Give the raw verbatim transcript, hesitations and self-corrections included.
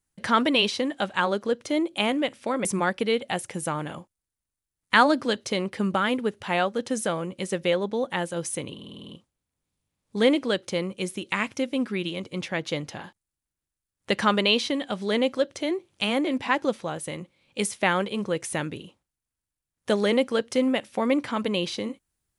The combination of alogliptin and metformin is marketed as Kazano. Alogliptin combined with pioglitazone is available as Ocini. Linagliptin is the active ingredient in Tradjenta. The combination of linagliptin and empagliflozin is found in Glixembi. The linagliptin-metformin combination